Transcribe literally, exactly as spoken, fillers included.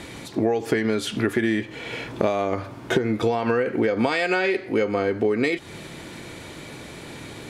world famous graffiti uh, conglomerate. We have Maya Knight, we have my boy Nate.